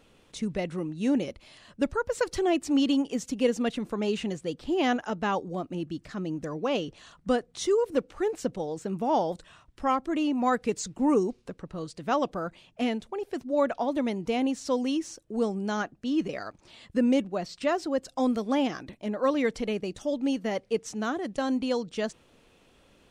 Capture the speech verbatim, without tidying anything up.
two-bedroom unit. The purpose of tonight's meeting is to get as much information as they can about what may be coming their way. But two of the principals involved, Property Markets Group, the proposed developer, and twenty-fifth Ward Alderman Danny Solis will not be there. The Midwest Jesuits own the land, and earlier today they told me that it's not a done deal just